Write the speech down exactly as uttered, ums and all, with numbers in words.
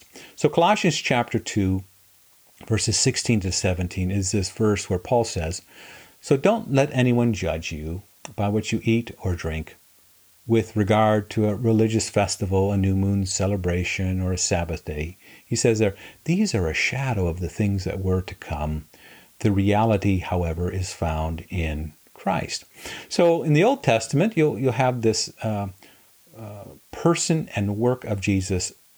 So Colossians chapter two, verses sixteen to seventeen is this verse where Paul says, "So don't let anyone judge you by what you eat or drink, with regard to a religious festival, a new moon celebration, or a Sabbath day." He says there, "These are a shadow of the things that were to come. The reality, however, is found in Christ." So in the Old Testament, you'll, you'll have this uh, uh, person and work of Jesus